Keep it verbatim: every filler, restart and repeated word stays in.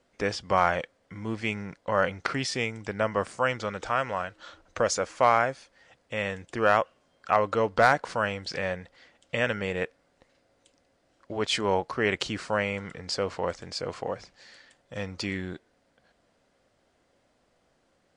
this by moving or increasing the number of frames on the timeline. Press F five, and throughout I will go back frames and animate it, which will create a keyframe and so forth and so forth, and do